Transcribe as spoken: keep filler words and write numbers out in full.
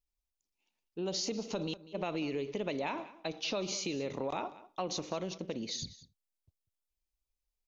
La seva família va viure i treballar a Choisy-le-Roi, als afores de París.